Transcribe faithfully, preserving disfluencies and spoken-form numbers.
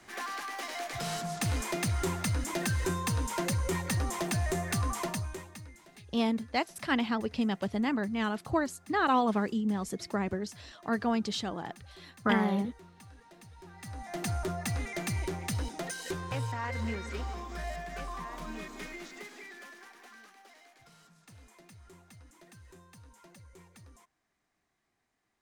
And that's kind of how we came up with a number. Now, of course, not all of our email subscribers are going to show up. Right. S R Music.